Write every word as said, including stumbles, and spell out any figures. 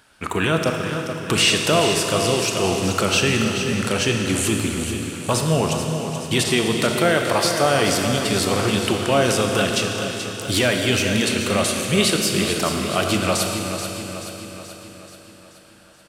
Калькулятор посчитал и сказал, что на каршеринге выгоднее. Возможно. Если вот такая простая, извините за выражение, тупая задача. Я езжу несколько раз в месяц или там один раз в